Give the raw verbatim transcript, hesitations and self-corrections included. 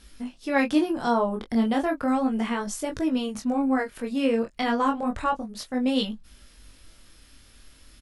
You are getting old, and another girl in the house simply means more work for you and a lot more problems for me.